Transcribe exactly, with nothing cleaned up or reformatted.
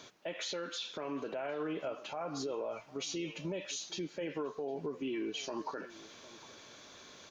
"Excerpts from the Diary of Toddzilla" received mixed to favorable reviews from critics.